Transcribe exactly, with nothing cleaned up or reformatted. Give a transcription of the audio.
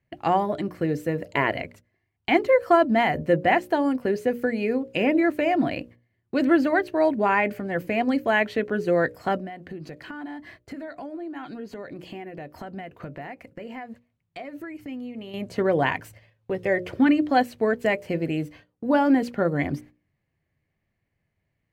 All-Inclusive Addict. Enter Club Med, the best all-inclusive for you and your family. With resorts worldwide, from their family flagship resort, Club Med Punta Cana, to their only mountain resort in Canada, Club Med Quebec, they have everything you need to relax with their twenty plus sports activities, wellness programs,